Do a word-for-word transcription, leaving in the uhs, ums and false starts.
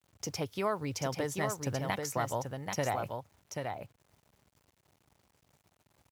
to take your retail business to the next level today.